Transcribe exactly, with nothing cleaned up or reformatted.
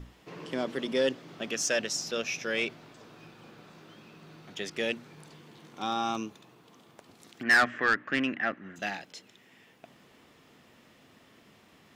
Came out pretty good. Like I said, it's still straight, which is good. Um, now for cleaning out that.